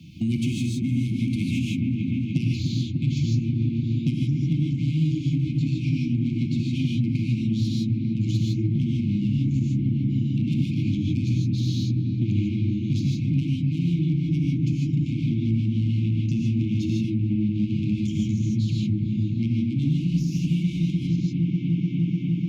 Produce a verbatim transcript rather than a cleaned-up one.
which is